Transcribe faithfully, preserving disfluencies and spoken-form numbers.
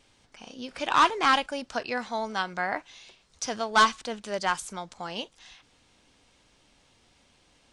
Okay, you could automatically put your whole number to the left of the decimal point.